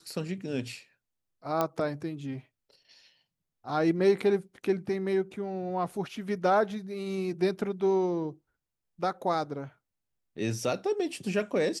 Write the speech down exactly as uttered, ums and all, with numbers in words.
que são gigantes. Ah, tá, entendi. Aí meio que ele, que ele tem meio que um- uma furtividade em- dentro do, da quadra. Exatamente, tu já conhece